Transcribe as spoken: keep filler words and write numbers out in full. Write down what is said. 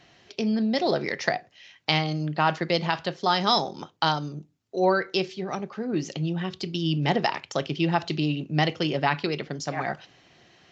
in the middle of your trip and God forbid have to fly home. Um, or if you're on a cruise and you have to be medevaced, like if you have to be medically evacuated from somewhere, yeah.